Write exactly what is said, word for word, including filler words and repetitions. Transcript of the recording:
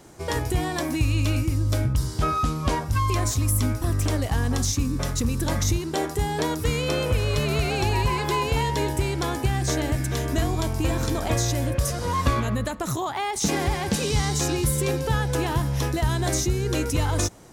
בתל אביב יש לי סימפתיה לאנשים שמתרגשים בתל אביב. היא בלתי מרגשת, מאור הפיח נואשת, נדנדת אך רועשת. יש לי סימפתיה לאנשים מתייאשים